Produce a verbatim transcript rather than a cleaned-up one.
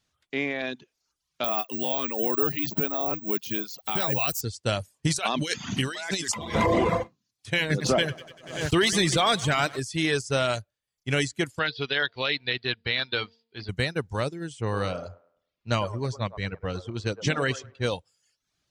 and uh, Law and Order he's been on, which is – He's been on lots of stuff. He's – the reason he's right. The reason he's on, John, is he is uh, – you know, he's good friends with Eric Layton. They did Band of – is it Band of Brothers or uh, – no, he wasn't on Band of Brothers. It was a Generation Kill.